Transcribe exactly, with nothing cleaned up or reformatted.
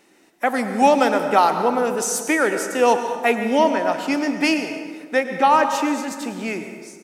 Every woman of God, woman of the Spirit, is still a woman, a human being that God chooses to use.